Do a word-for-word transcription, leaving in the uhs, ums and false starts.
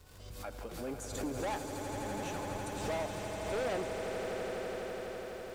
I put links to that in the show notes as well. And